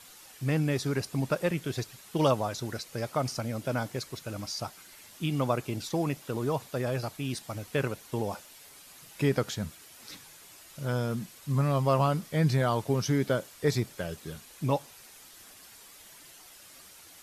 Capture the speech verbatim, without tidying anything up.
menneisyydestä, mutta erityisesti tulevaisuudesta. Ja kanssani on tänään keskustelemassa Innovarkin suunnittelujohtaja Esa Piispanen. Tervetuloa. Kiitoksia. Minulla on varmaan ensin alkuun syytä esittäytyä. No.